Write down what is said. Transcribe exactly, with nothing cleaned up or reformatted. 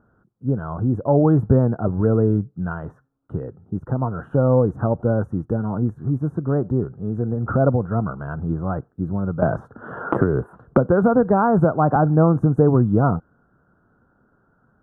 you know, he's always been a really nice kid. He's come on our show. He's helped us. He's done all. He's he's just a great dude. He's an incredible drummer, man. He's like he's one of the best. Truth. But there's other guys that like I've known since they were young.